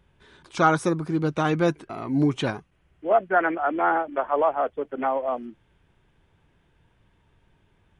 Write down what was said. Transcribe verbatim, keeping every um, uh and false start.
چارەسەر بکری بە تایبەت موچە. وابزانم ئەمە بە هەڵا هاتۆتە ناو ئەم